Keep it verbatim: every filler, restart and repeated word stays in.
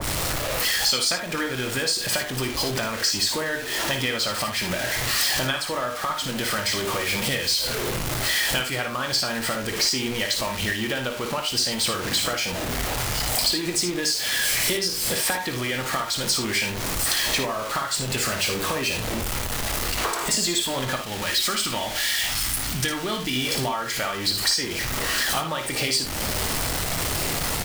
So second derivative of this effectively pulled down c squared and gave us our function back. And that's what our approximate differential equation is. Now if you had a minus sign in front of the c and the exponent here, you'd end up with much the same sort of expression. So you can see this is effectively an approximate solution to our approximate differential equation. This is useful in a couple of ways. First of all, there will be large values of c. Unlike the case of